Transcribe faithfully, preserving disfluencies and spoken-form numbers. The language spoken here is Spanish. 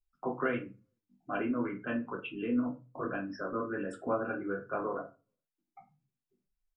Cochrane, marino británico-chileno, organizador de la Escuadra Libertadora.